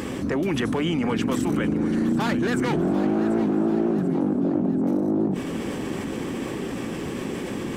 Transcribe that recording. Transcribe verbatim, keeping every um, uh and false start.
Te unge pe inimă și pe suflet. Hai, let's go!